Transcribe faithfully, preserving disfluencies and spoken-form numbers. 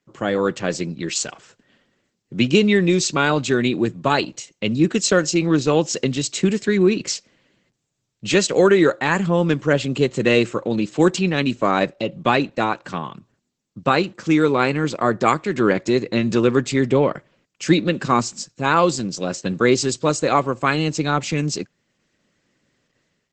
prioritizing yourself. Begin your new smile journey with Byte, and you could start seeing results in just two to three weeks. Just order your at-home impression kit today for only fourteen ninety-five at byte dot com. Byte clear liners are doctor-directed and delivered to your door. Treatment costs thousands less than braces, plus they offer financing options.